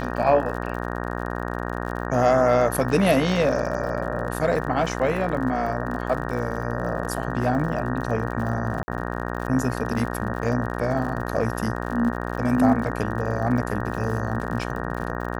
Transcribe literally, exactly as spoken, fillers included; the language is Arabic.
تتعوض يعني. ف... فالدنيا ايه آه، فرقت معاه شوية لما لما حد آه، صاحبي يعني قال لي طيب ما تنزل تدريب في مكان وبتاع كاي تي، مم. عشان انت مم. عندك ال... عندك البداية، عندك مش عارف إيه كده.